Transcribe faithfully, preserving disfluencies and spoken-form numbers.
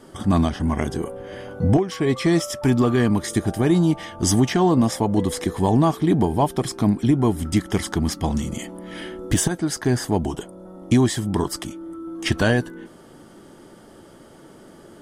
на нашем радио. Большая часть предлагаемых стихотворений звучала на свободовских волнах либо в авторском, либо в дикторском исполнении. «Писательская свобода». Иосиф Бродский читает